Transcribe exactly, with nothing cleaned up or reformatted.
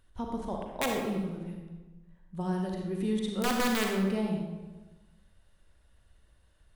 Papa thought all evil of him. Violet had refused him over and over again.